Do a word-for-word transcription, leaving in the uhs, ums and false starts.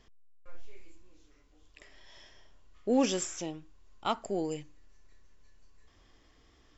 ужасы акулы